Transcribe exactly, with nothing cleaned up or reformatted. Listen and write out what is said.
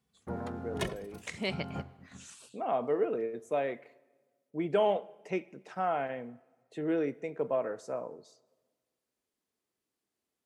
vulnerability. No, but really, it's like we don't take the time to really think about ourselves.